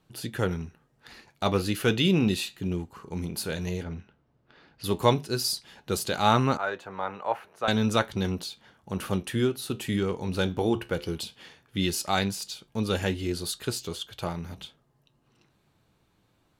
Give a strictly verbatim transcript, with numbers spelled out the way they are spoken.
Sie können, aber sie verdienen nicht genug, um ihn zu ernähren. So kommt es, dass der arme alte Mann oft seinen Sack nimmt und von Tür zu Tür um sein Brot bettelt, wie es einst unser Herr Jesus Christus getan hat.